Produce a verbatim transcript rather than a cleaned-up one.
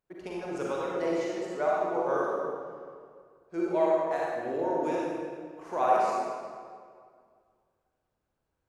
the kingdoms of other nations throughout the world who are at war with Christ.